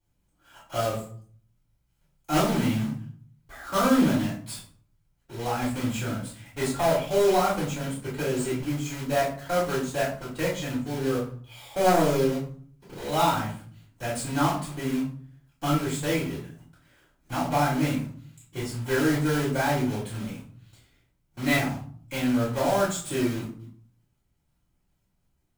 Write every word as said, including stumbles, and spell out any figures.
of owning permanent life insurance. It's called whole life insurance because it gives you that coverage, that protection for your whole life. That's not to be understated. Not by me. It's very, very valuable to me. Now, in regards to